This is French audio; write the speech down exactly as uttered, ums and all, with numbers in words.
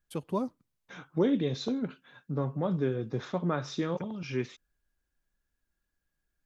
sur toi? Oui, bien sûr. Donc moi, de, de formation, je